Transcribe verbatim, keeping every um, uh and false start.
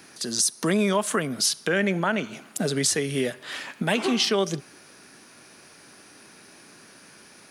bringing offerings, burning money, as we see here, making sure that